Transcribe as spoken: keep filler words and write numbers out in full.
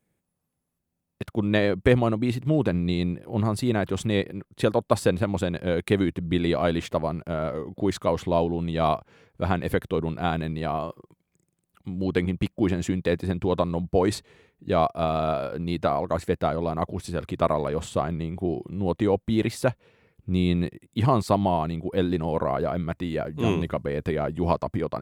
että kun ne pehmoino-biisit muuten, niin onhan siinä, että jos ne sieltä ottaa sen semmoisen kevyt Billie Eilish-tavan ö, kuiskauslaulun ja vähän efektoidun äänen ja muutenkin pikkuisen synteettisen tuotannon pois, ja ö, niitä alkaisi vetää jollain akustisella kitaralla jossain niin kuin nuotiopiirissä, niin ihan samaa niin kuin Ellinoraa ja en mä tiedä, Jannika mm. Beete ja Juha Tapiota